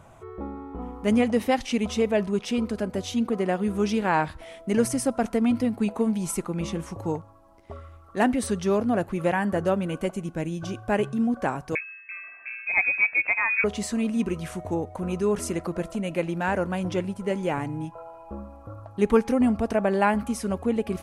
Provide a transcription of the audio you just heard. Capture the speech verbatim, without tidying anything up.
Daniel Defer ci riceve al duecentottantacinque della rue Vaugirard, nello stesso appartamento in cui convisse con Michel Foucault. L'ampio soggiorno, la cui veranda domina i tetti di Parigi, pare immutato. Ci sono i libri di Foucault, con i dorsi e le copertine Gallimard ormai ingialliti dagli anni. Le poltrone un po' traballanti sono quelle che il